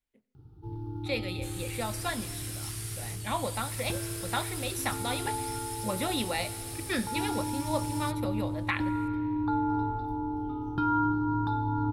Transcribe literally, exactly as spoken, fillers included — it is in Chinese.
这个也也是要算进去的。对，然后我当时哎，我当时没想到，因为我就以为，嗯，因为我听说过乒乓球有的打的。